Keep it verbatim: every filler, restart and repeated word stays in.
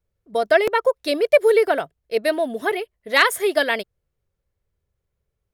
ବଦଳେଇବାକୁ କେମିତି ଭୁଲିଗଲ? ଏବେ ମୋ ମୁହଁରେ ର୍ୟାଶ୍ ହେଇଗଲାଣି!